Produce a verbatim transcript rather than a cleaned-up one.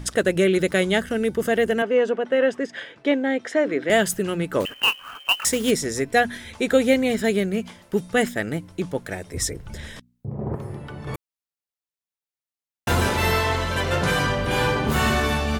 Καταγγέλει η δεκαεννιάχρονη που φέρεται να βίαζε ο πατέρας της και να εξέδιδε αστυνομικό. Εξηγήσει ζητά η οικογένεια ηθαγενή που πέθανε υποκράτηση.